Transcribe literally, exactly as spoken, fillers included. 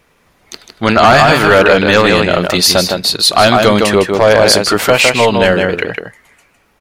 When I have read a million of these sentences, I am going to apply as a professional narrator.